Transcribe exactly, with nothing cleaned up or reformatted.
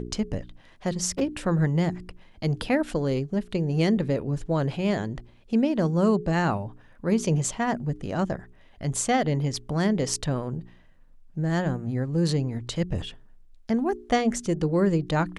tippet had escaped from her neck, and carefully lifting the end of it with one hand, he made a low bow, raising his hat with the other, and said in his blandest tone, "Madam, you're losing your tippet." And what thanks did the worthy doctor